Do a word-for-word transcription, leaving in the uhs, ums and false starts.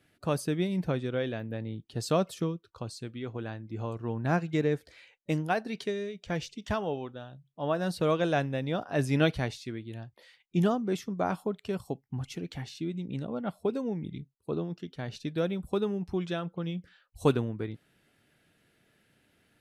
کاسبی این تاجرای لندنی کساد شد، کاسبی هلندی ها رونق گرفت، انقدری که کشتی کم آوردن، آمدن سراغ لندنی ها از اینا کشتی بگیرن. اینا هم بهشون برخورد که خب ما چرا کشتی بدیم اینا، برن خودمون میریم، خودمون که کشتی داریم، خودمون پول جمع کنیم، خودمون بریم.